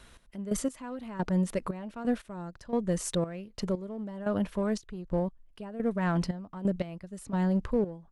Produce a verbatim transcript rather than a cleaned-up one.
And this is how it happens that Grandfather Frog told this story to the little meadow and forest people gathered around him on the bank of the Smiling Pool.